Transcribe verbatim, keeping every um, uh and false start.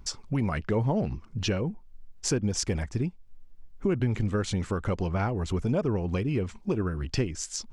We might go home, Joe," said Miss Schenectady, who had been conversing for a couple of hours with another old lady of literary tastes.